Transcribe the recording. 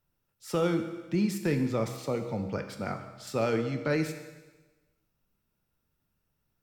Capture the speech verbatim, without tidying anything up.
So these things are so complex now. So you base